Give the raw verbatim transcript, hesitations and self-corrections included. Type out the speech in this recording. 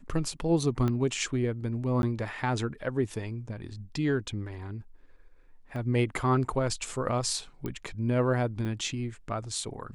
principles upon which we have been willing to hazard everything that is dear to man have made conquest for us which could never have been achieved by the sword.